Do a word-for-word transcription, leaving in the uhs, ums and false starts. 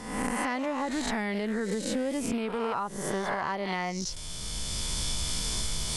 Sandra had returned and her gratuitous neighborly offices were at an end.